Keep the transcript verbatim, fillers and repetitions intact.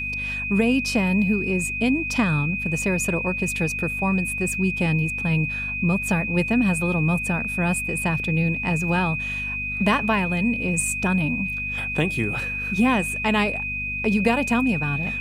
Ray Chen, who is in town for the Sarasota Orchestra's performance this weekend. He's playing Mozart with them, has a little Mozart for us this afternoon as well. That violin is stunning. Thank you. Yes, and I, you got to tell me about it.